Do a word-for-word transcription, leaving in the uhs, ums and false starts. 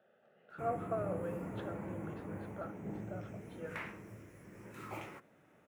How far away Changi Business Park is that from here?